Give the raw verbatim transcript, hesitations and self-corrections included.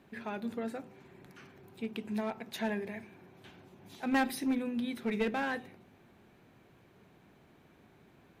दिखा दूँ थोड़ा सा कि कितना अच्छा लग रहा है। अब मैं आपसे मिलूंगी थोड़ी देर बाद।